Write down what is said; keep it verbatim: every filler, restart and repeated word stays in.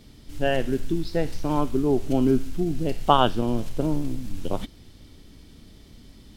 faibles tous ces sanglots qu'on ne pouvait pas entendre.